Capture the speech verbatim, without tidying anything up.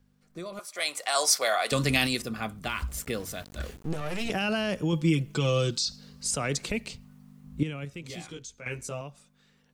They all have strengths elsewhere. I don't think any of them have that skill set, though. No, I think Ella would be a good sidekick. You know, I think yeah. she's good to bounce off.